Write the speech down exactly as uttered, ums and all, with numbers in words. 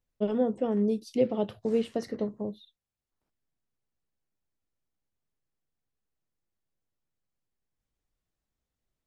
vraiment un peu un équilibre à trouver. Je sais pas ce que t'en penses.